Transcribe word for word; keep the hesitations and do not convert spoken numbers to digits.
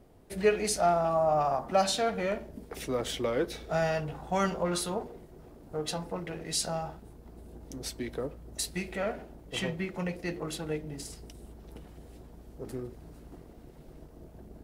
There is a flasher here. A flashlight. And horn also. For example, there is a, a speaker. Speaker uh-huh. should be connected also like this. Mm-hmm.